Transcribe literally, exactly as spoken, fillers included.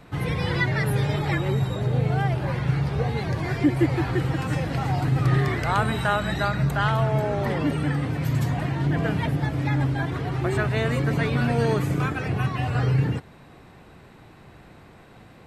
Daming daming daming tao. Pasyal kayo rito sa Imus.